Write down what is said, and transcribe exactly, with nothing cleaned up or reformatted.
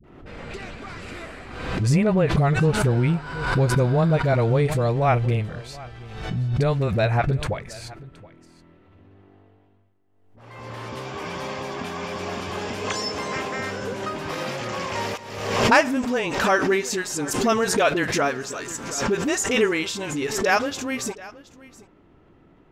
Xenoblade Chronicles for Wii was the one that got away for a lot of gamers. Don't let that happen twice. I've been playing kart racers since plumbers got their driver's license, but this iteration of the established racing